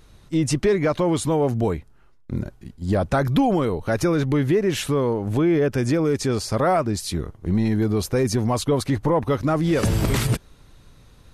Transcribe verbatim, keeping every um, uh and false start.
и теперь готовы снова в бой. Я так думаю. Хотелось бы верить, что вы это делаете с радостью. Имею в виду, стоите в московских пробках на въезд.